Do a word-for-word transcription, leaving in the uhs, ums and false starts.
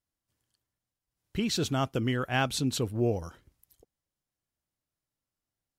Peace is not the mere absence of war.